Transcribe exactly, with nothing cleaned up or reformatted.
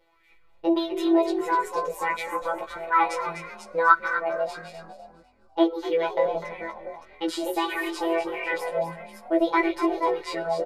And being too much exhausted to search for a book at her lifetime, knocked on her mission. Amy Hewitt opened to her, and she sank her chair in the first row, where the other two living children